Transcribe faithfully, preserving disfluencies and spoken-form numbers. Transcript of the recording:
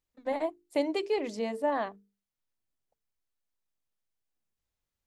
Ve seni de göreceğiz ha.